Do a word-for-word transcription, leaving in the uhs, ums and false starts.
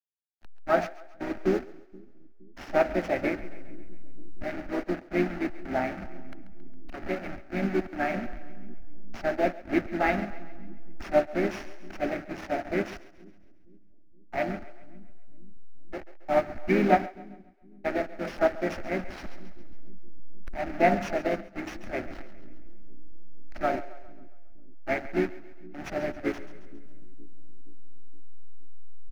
First, go to surface edit and go to trim with line. Okay, in trim with line, select with line, surface, select the surface, and for three line, select the surface edge, and then select this edge. Sorry, right click and select this.